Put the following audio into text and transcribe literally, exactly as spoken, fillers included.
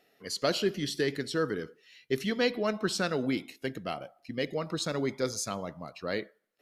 especially if you stay conservative. If you make one percent a week, think about it. If you make one percent a week, doesn't sound like much, right?